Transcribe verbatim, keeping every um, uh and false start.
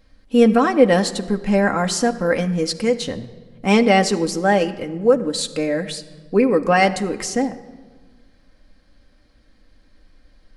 He invited us to prepare our supper in his kitchen, and as it was late and wood was scarce, we were glad to accept.